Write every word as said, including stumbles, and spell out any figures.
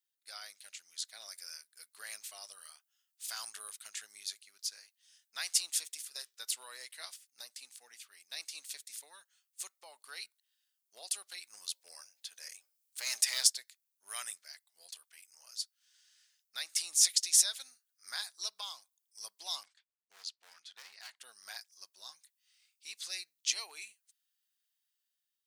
guy in country music, kind of like a, a grandfather, a founder of country music, you would say. nineteen fifty-four, that, that's Roy Acuff. nineteen forty-three. nineteen fifty-four, football great, Walter Payton was born today. Fantastic running back, Walter Payton was. nineteen sixty-seven, Matt LeBlanc, LeBlanc was born today. Actor Matt LeBlanc. He played Joey